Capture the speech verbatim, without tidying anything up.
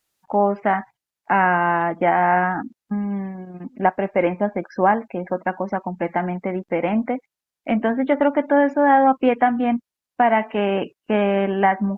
cosa a ya mm, la preferencia sexual, que es otra cosa completamente diferente. Entonces yo creo que todo eso ha dado a pie también para que, que las mujeres